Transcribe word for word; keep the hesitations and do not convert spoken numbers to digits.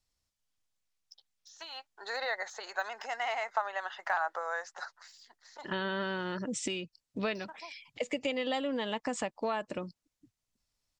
Sí, yo diría que sí. Y también tiene familia mexicana todo esto. Ah, sí. Bueno, es que tiene la luna en la casa cuatro.